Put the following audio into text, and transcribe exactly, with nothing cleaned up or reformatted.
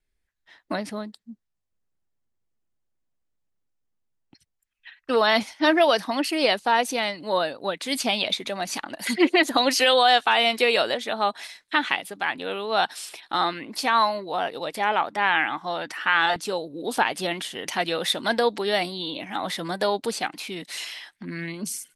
没错。对，但是我同时也发现我，我之前也是这么想的。同时，我也发现，就有的时候看孩子吧，就如果，嗯，像我我家老大，然后他就无法坚持，他就什么都不愿意，然后什么都不想去，嗯。